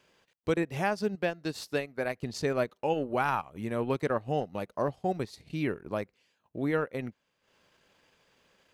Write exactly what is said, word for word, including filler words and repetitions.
But it hasn't been this thing that I can say like, oh, wow, you know, look at our home. Like our home is here. Like we are in